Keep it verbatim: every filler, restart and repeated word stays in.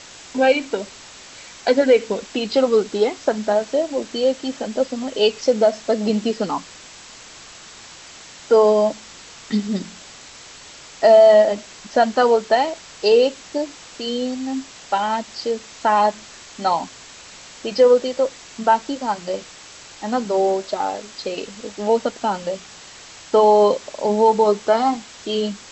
वही तो। अच्छा देखो, टीचर बोलती है संता से, बोलती है कि संता सुनो, एक से दस तक गिनती सुनाओ। तो अ, संता बोलता है एक, तीन, पाँच, सात, नौ। टीचर बोलती है तो बाकी कहाँ गए, है ना, दो, चार, छ, वो सब कहाँ गए। तो वो बोलता है कि